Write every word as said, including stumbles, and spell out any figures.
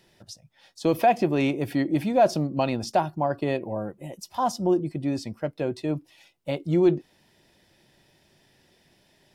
So effectively, if you if you got some money in the stock market, or it's possible that you could do this in crypto too, you would